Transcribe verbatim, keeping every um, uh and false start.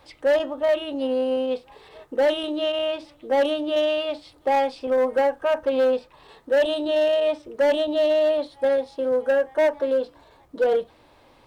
в горинист, горинист, горинист, та силга как лес, горинист, горинист, та силга как лес,